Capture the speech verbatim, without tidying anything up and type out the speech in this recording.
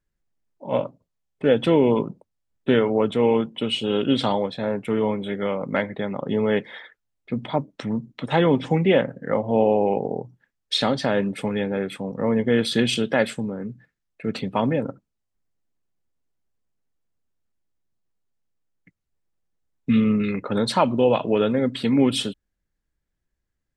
呃，对，就对我就就是日常，我现在就用这个 Mac 电脑，因为就它不不太用充电，然后想起来你充电再去充，然后你可以随时带出门，就挺方便的。嗯，可能差不多吧。我的那个屏幕尺